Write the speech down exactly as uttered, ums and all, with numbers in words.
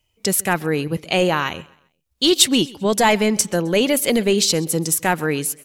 Discovery with A I. Each week, we'll dive into the latest innovations and discoveries